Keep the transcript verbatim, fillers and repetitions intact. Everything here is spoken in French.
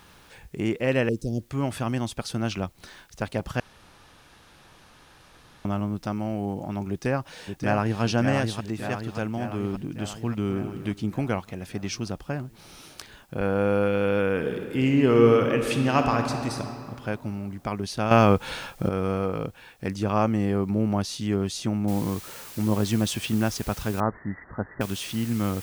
Et elle, elle a été un peu enfermée dans ce personnage-là. C'est-à-dire qu'après, en allant notamment au, en Angleterre, mais elle n'arrivera jamais à se défaire totalement de, de, de ce rôle de, de King Kong, alors qu'elle a fait des choses après. Hein. Euh, et euh, elle finira par accepter ça. Après, quand on lui parle de ça, euh, elle dira mais euh, bon, moi si, euh, si on, me, on me résume à ce film-là, c'est pas très grave, je suis très fier de ce film.